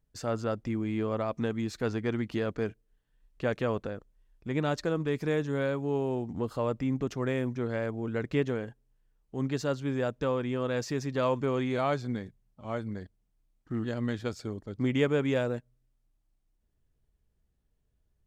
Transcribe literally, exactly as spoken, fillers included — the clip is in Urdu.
ساتھ زیادتی ہوئی اور آپ نے ابھی اس کا ذکر بھی کیا پھر کیا کیا ہوتا ہے. لیکن آج کل ہم دیکھ رہے ہیں جو ہے وہ خواتین تو چھوڑیں, جو ہے وہ لڑکے جو ہیں ان کے ساتھ بھی زیادتیاں ہو رہی ہیں اور ایسی ایسی جگہوں پہ ہو رہی ہے. آج نہیں آج نہیں یہ ہمیشہ سے ہوتا ہے, میڈیا پہ ابھی آ رہا ہے.